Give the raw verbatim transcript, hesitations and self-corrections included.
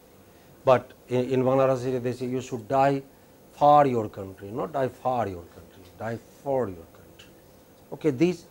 But in, in Bangla they say you should die for your country, not die for your country, die for your country. Okay, these